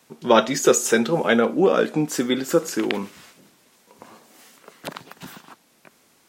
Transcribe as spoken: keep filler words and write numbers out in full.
war dies das Zentrum einer uralten Zivilisation.